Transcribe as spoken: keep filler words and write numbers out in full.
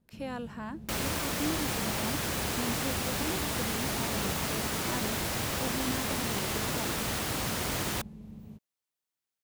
ख्यालहा बेसादनि रुजुनायाव मोनसे गोबां गोदै थावनाय आरो गहेना बाहायनायफोर दं।